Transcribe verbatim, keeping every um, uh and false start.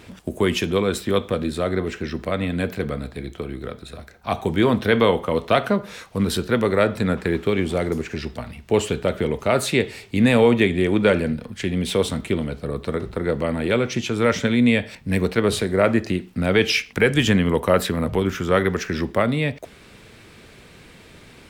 u koji će dolaziti otpad iz Zagrebačke županije ne treba na teritoriju grada Zagreba. Ako bi on trebao kao takav, onda se treba graditi na teritoriju Zagrebačke županije. Postoje takve lokacije i ne ovdje gdje je udaljen, čini mi se osam kilometara od trga Bana Jelačića zračne linije, nego treba se graditi na već predviđenim lokacijama na području Zagrebačke županije.